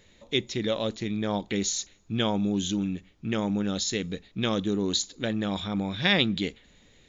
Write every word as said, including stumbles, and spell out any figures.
اطلاعات ناقص، ناموزون، نامناسب، نادرست و ناهماهنگ